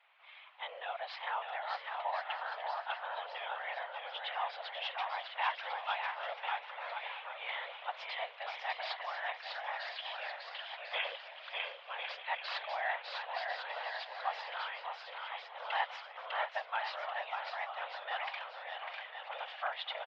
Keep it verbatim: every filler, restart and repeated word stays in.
And notice how there are four terms up in the numerator, which tells us we should write factoring by grouping. And let's take this x squared squared minus x squared squared plus nine. Let's group it by splitting it right down the middle. From the first two